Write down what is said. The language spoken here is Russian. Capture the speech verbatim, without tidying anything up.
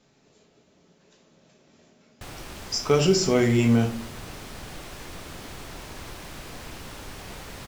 Скажи свое имя.